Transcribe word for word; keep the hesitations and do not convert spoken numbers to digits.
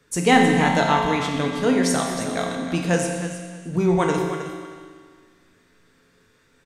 So again, we had the Operation Don't Kill Yourself thing going because we were one of the, one of the